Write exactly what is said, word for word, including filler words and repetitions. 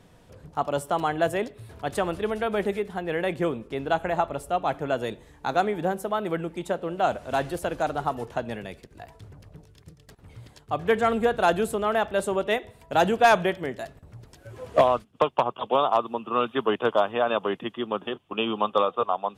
हा प्रस्ताव मांडला जाईल। आजच्या मंत्रिमंडळ बैठकीत हा निर्णय घेऊन केंद्राकडे हा प्रस्ताव पाठवला जाईल। आगामी विधानसभा निवडणुकीच्या तोंडावर राज्य सरकारने हा मोठा निर्णय घेतलाय। अपडेट जाणून घेऊयात, राजू सोनावणे आपल्यासोबत आहे। राजू, काय अपडेट मिळत आहे? पाहता आपण आज मंत्रिमंडळाची बैठक आहे आणि या बैठकीमध्ये पुणे विमानतळाचं नामांतर